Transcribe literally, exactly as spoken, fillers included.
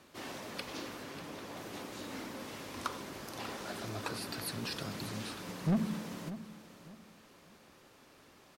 Einfach mal Präsentation starten sonst. Hm?